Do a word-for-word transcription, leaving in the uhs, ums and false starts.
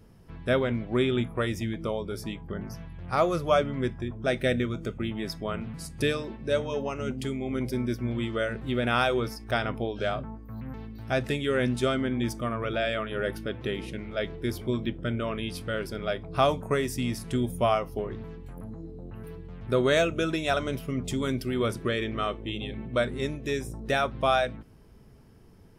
That went really crazy with all the sequence. I was vibing with it like I did with the previous one. Still, there were one or two moments in this movie where even I was kinda pulled out. I think your enjoyment is gonna rely on your expectation. Like, this will depend on each person, like how crazy is too far for you. The world building elements from two and three was great in my opinion, but in this, that part,